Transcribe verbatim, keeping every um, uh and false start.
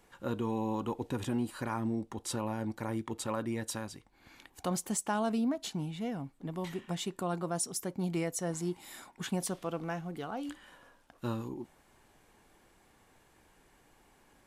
do, do otevřených chrámů po celém kraji, po celé diecézi. V tom jste stále výjimeční, že jo? Nebo vaši kolegové z ostatních diecézí už něco podobného dělají? Uh,